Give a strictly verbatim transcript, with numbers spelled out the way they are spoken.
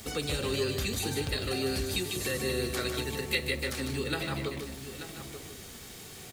Rupanya Royal Q. So dekat Royal Q kita ada, kalau kita tekan dia akan tunjuklah apa